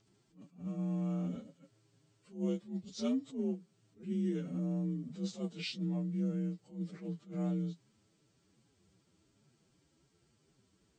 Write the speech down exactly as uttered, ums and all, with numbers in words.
по этому пациенту при достаточном объеме контралатеральной